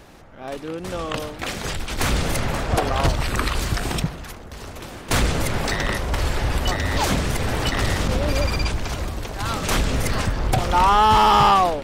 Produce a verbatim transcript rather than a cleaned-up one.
I don't know. Hello. Hello.